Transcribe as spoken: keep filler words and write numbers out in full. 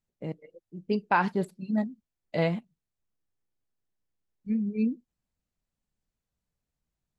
É, e tem parte assim, né? É. Uhum.